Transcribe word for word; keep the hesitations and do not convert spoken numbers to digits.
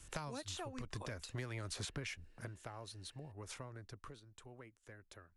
Thousands were put to death merely on suspicion, and thousands more were thrown into prison to await their turn.